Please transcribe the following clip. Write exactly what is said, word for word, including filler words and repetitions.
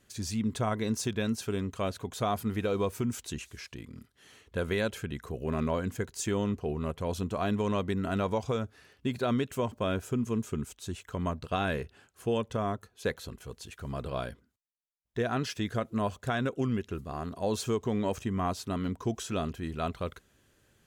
Die sieben-Tage-Inzidenz für den Kreis Cuxhaven wieder über fünfzig gestiegen. Der Wert für die Corona-Neuinfektion pro hunderttausend Einwohner binnen einer Woche liegt am Mittwoch bei fünfundfünfzig Komma drei, Vortag sechsundvierzig Komma drei. Der Anstieg hat noch keine unmittelbaren Auswirkungen auf die Maßnahmen im Cuxland, wie Landrat